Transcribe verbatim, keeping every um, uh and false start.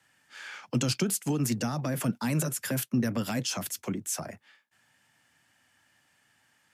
Unterstützt wurden sie dabei von Einsatzkräften der Bereitschaftspolizei.